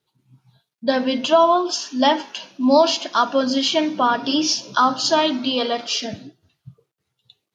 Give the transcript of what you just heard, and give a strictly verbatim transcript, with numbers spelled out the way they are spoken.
The withdrawals left most opposition parties outside the election.